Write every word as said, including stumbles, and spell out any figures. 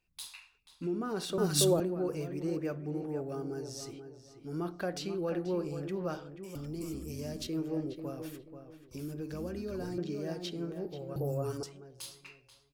Mu maaso waliwo ebire ebya bbululu obw'amazzi. Mu makkati waliwo enjuba ennene eya kyenvu omukwafu. Emabega waliyo langi eya kyenvu ow'amazzi.